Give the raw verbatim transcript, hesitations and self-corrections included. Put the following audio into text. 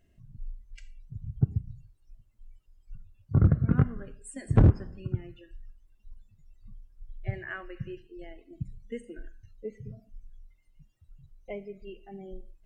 Probably since I was a teenager. And I'll be fifty-eight this month. This month. So did you, I mean,